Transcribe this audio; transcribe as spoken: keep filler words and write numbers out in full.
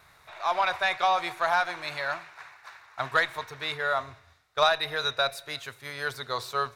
I want to thank all of you for having me here. I'm grateful to be here. I'm glad to hear that that speech a few years ago served